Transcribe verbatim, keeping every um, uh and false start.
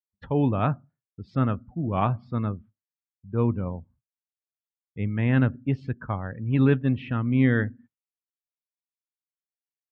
Tola, the son of Puah, son of Dodo, a man of Issachar, and he lived in Shamir.